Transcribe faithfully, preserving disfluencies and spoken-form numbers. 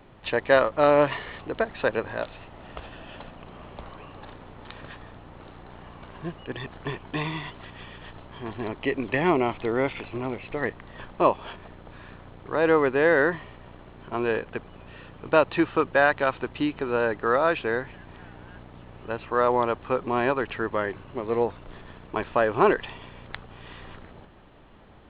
check out uh, the back side of the house. Now getting down off the roof is another story. Oh, right over there, on the, the about two foot back off the peak of the garage there, that's where I want to put my other turbine, my little, my five hundred.